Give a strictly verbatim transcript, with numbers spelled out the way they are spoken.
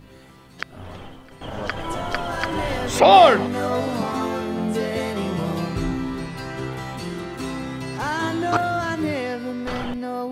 Sword!